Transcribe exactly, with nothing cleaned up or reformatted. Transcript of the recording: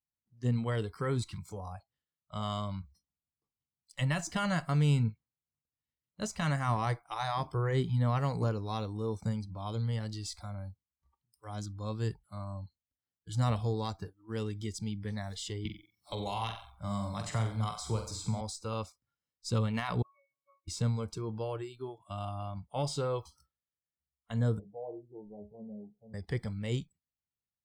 than where the crows can fly. Um, and that's kind of, I mean, that's kind of how I, I operate. You know, I don't let a lot of little things bother me. I just kind of rise above it. Um, there's not a whole lot that really gets me bent out of shape a lot. Um, I try to not sweat the small stuff. So in that way, similar to a bald eagle. Um, also, I know that bald eagles, like when they, when they pick a mate,